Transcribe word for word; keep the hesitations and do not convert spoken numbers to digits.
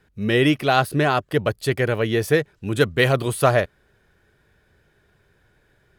میری کلاس میں آپ کے بچے کے رویے سے مجھے بے حد غصہ ہے!